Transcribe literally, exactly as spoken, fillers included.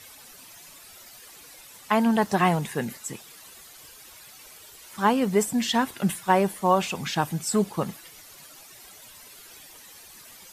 hundertdreiundfünfzig. Freie Wissenschaft und freie Forschung schaffen Zukunft.